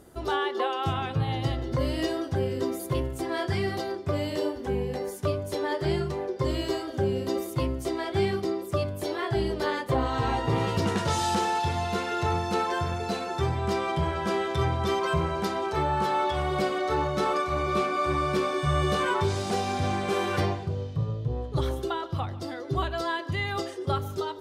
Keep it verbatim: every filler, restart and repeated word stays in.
My darling, Lulu, skip to my Lou, Lulu, skip to my Lou, Lulu, skip to my Lou, skip to my Lou, my darling. Lost my partner, what'll I do? Lost my